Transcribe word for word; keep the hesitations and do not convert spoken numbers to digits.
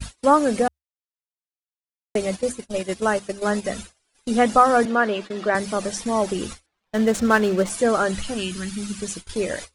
Long ago, having anticipated life in London, he had borrowed money from Grandfather Smallweed, and this money was still unpaid when he had disappeared.